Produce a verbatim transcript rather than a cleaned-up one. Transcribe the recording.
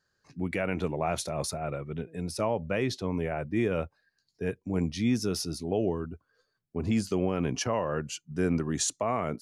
we got into the lifestyle side of it. And it's all based on the idea that when Jesus is Lord, when he's the one in charge, then the response